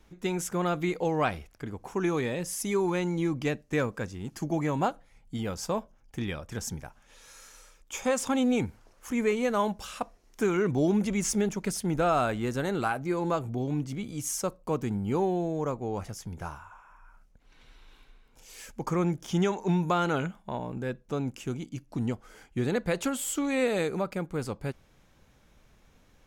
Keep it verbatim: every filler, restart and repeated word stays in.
Everything's gonna be alright 그리고 쿨리오의 See you when you get there까지 두 곡의 음악 이어서 들려드렸습니다. 최선희님, 프리웨이에 나온 팝들 모음집이 있으면 좋겠습니다. 예전엔 라디오 음악 모음집이 있었거든요 라고 하셨습니다. 뭐 그런 기념 음반을 어, 냈던 기억이 있군요. 예전에 배철수의 음악 캠프에서 배...